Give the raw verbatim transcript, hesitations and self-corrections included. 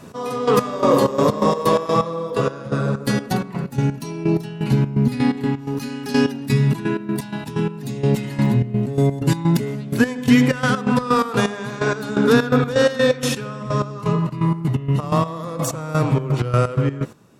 Think you got money, better make sure hard time will drive you.